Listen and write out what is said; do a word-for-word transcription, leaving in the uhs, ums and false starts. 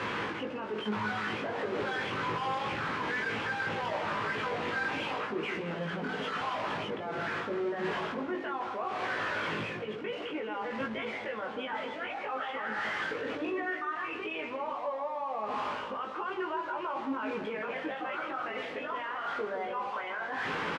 कितना कुछ Du bist auch Bob? Ich bin Killer. Du denkst immer. Ja, ich weiß auch schon. Du bist nie eine Idee, wo. Oh. Komm, du warst auch mal auf dem Magen. Was für Schweizer. Ja, hast du recht.